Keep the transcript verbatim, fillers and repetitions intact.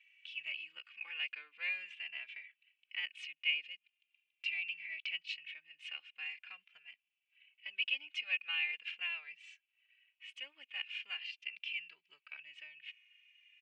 thinking that you look more like a rose than ever," answered David, turning her attention from himself by a compliment, and beginning to admire the flowers, still with that flushed and kindled look on his own face.